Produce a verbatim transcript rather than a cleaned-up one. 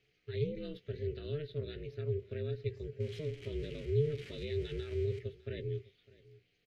Ahí los presentadores organizaron pruebas y concursos donde los niños podían ganar muchos premios.